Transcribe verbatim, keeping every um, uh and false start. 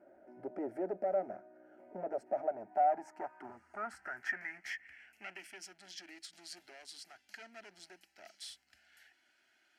do P V do Paraná, uma das parlamentares que atuam constantemente na defesa dos direitos dos idosos na Câmara dos Deputados.